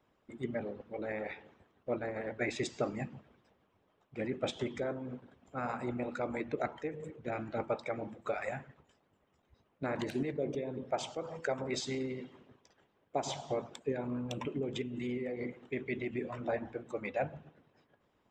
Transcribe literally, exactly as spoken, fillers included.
email oleh oleh by system ya. Jadi pastikan uh, email kamu itu aktif dan dapat kamu buka ya. Nah, di sini bagian password kamu isi password yang untuk login di P P D B Online Pemko Medan.